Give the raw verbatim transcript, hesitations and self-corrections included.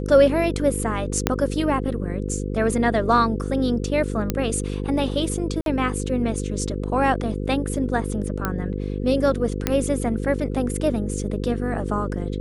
Chloe hurried to his side, spoke a few rapid words. There was another long, clinging, tearful embrace, and they hastened to their master and mistress to pour out their thanks and blessings upon them, mingled with praises and fervent thanksgivings to the giver of all good.